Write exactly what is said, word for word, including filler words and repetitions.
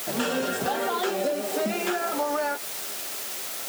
They say I'm around.